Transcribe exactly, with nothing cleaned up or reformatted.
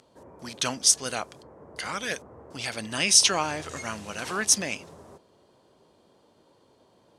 We don't split up. Got it. We have a nice drive around whatever it's made.